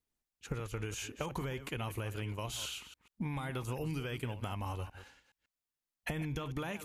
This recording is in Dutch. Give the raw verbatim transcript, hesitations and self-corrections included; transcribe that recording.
Zodat er dus elke week een aflevering was, maar dat we om de week een opname hadden. En dat blijkt